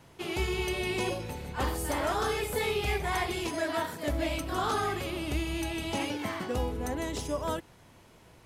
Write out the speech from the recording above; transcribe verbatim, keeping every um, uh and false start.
افسرای سید علی به وقت پیکاری دولن شعار